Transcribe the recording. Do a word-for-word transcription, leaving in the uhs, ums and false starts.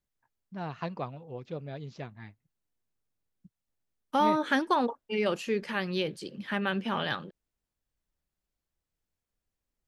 那韩馆我就没有印象哎。哦，韩馆我也有去看夜景，还蛮漂亮的。